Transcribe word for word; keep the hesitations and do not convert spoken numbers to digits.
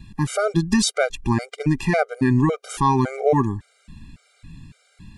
I found a dispatch blank in the cabin and wrote the following order.